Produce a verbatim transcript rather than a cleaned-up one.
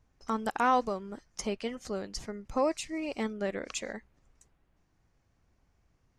on the album take influence from poetry and literature.